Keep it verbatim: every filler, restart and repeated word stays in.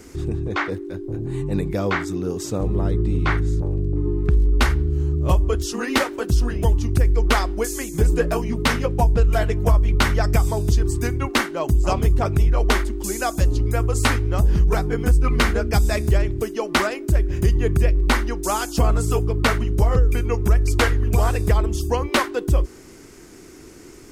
And it goes a little something like this. Up a tree, up a tree, won't you take a ride with me? Mister L U V up off Atlantic Y B B. I got more chips than Doritos. I'm incognito, way too clean, I bet you never seen her. Rapping misdemeanor, got that game for your brain tape in your deck when you ride, trying to soak up every word. In the wreck, steady rewind, and got him sprung up the tongue.